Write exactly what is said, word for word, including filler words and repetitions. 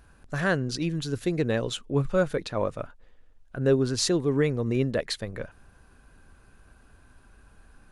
The hands, even to the fingernails, were perfect, however, and there was a silver ring on the index finger.